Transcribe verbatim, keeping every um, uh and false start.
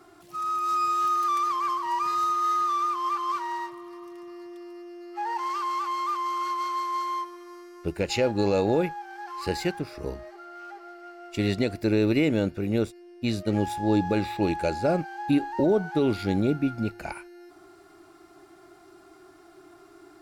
Покачав головой, сосед ушел. Через некоторое время он принес из дому свой большой казан и отдал жене бедняка.